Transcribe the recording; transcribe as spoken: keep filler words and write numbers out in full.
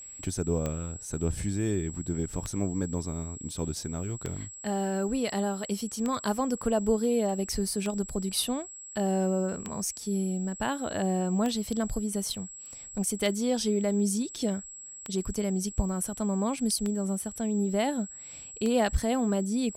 que ça doit, ça doit fuser et vous devez forcément vous mettre dans un, une sorte de scénario quand même. Euh, oui, alors effectivement, avant de collaborer avec ce, ce genre de production, euh, en ce qui est ma part, euh, moi j'ai fait de l'improvisation. Donc c'est-à-dire j'ai eu la musique, j'ai écouté la musique pendant un certain moment, je me suis mis dans un certain univers et après on m'a dit